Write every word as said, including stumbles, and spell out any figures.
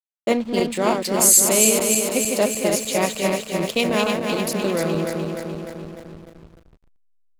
Then he dropped his spade, picked up his jacket, and came out into the room.